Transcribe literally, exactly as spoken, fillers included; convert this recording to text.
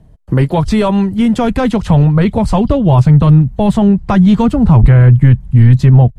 美國之音現在繼續從美國首都華盛頓播送第二個鐘頭嘅粵語節目。